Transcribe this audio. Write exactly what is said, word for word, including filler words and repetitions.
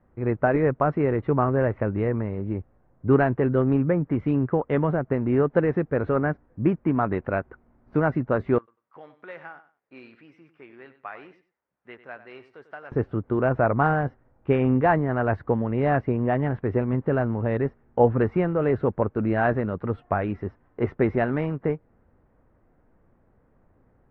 Secretario de Paz y Derechos Humanos de la Alcaldía de Medellín. Durante el dos mil veinticinco hemos atendido trece personas víctimas de trata. Es una situación compleja y difícil que vive el país. Detrás de esto están las estructuras armadas que engañan a las comunidades y engañan especialmente a las mujeres, ofreciéndoles oportunidades en otros países, especialmente